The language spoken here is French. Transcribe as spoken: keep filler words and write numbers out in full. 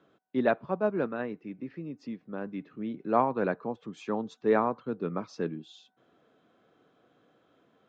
Il a probablement été définitivement détruit lors de la construction du théâtre de Marcellus.